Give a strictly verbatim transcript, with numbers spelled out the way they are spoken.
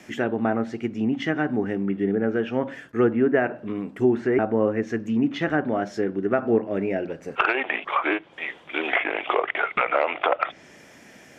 بیشتر با مناسک دینی چقدر مهم میدونی؟ به نظر شما رادیو در توسعه مباحث دینی چقدر مؤثر بوده و قرآنی البته؟ خیلی خیلی نمیشه انکار کردن. هم